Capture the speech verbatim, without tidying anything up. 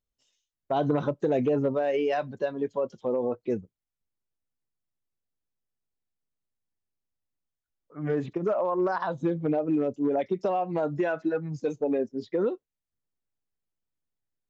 بعد ما خدت الاجازه بقى ايه قاعد بتعمل ايه في وقت فراغك كده؟ مش كده والله، حسيت من قبل ما تقول اكيد طبعا مقضيها افلام ومسلسلات، مش كده؟